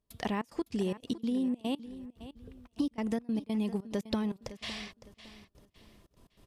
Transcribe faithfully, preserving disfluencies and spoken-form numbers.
разход ли е или не и как да намеря неговата стойност.